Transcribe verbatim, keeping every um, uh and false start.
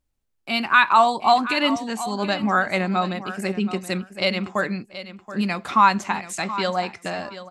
And I, I'll I'll get into this a little bit more in a moment because I think it's an important, you know, context. I feel like the